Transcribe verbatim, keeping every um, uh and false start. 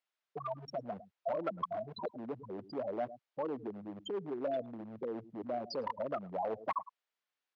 實能可能喺出現咗事之後咧，我哋仍然需要咧面對住咧，即係可能有